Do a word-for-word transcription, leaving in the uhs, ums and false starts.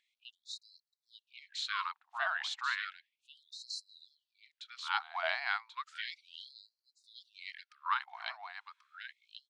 You sound very straight. To that way and look the, yeah, the right way, way but the right way.